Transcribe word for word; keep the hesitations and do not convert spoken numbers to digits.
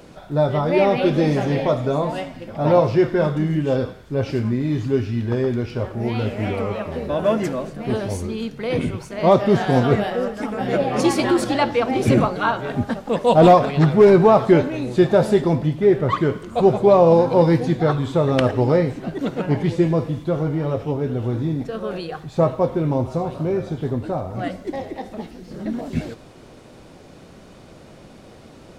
la variante oui, oui, des, des pas de danse. Alors j'ai perdu la, la chemise, le gilet, le chapeau, oui, la culotte. Bon, ben on y va. Le slip, les chaussettes. Ah, tout ce qu'on veut. Si c'est tout ce qu'il a perdu, c'est pas grave. Alors, vous pouvez voir que c'est assez compliqué parce que pourquoi aurait-il perdu ça dans la forêt? Et puis c'est moi qui te revire la forêt de la voisine. Te revire. Ça n'a pas tellement de sens, mais c'était comme ça. Hein. Ouais.